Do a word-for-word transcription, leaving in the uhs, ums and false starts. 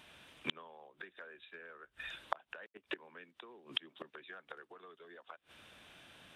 no deja de ser hasta este momento un triunfo impresionante. Recuerdo que todavía falta